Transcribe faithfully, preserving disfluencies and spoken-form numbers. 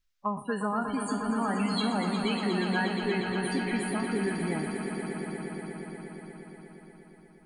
en faisant implicitement allusion à l'idée que le mal peut être aussi puissant que le bien.